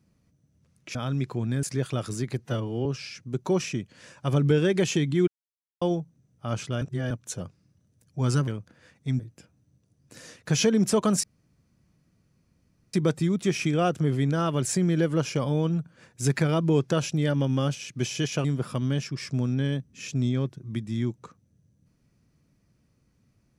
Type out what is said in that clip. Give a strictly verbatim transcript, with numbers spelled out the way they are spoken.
שאל מיקרונז הצליח להחזיק את הראש בקושי, אבל ברגע שהגיעו לאו, האשליה היה פצע. הוא עזב עם בית. קשה למצוא כאן סיבתיות ישירה, את מבינה, אבל שימי לב לשעון, זה קרה באותה שנייה ממש, ב-שש ארבעים וחמש ושמונה שניות בדיוק.